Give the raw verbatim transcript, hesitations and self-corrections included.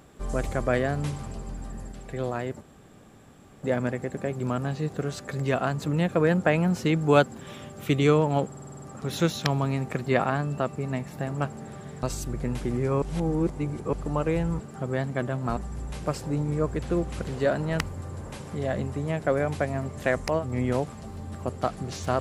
buat Kabayan real life di Amerika itu kayak gimana sih, terus kerjaan. Sebenarnya Kabayan pengen sih buat video ng- khusus ngomongin kerjaan, tapi next time lah pas bikin video. Uh, di oh, kemarin Kabayan kadang mal pas di New York itu kerjaannya ya intinya Kabayan pengen travel New York, kota besar